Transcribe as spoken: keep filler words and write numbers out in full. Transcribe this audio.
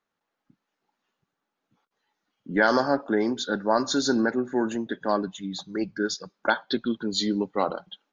Yamaha claims advances in metal forging technologies make this a practical consumer product.